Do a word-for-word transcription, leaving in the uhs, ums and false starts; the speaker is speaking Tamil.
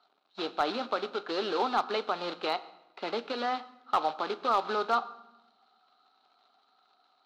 என் பையன் படிப்புக்கு லோன் அப்ளை பண்ணிருக்கேன், கிடைக்கல. அவன் படிப்பு அவ்வளோதான்.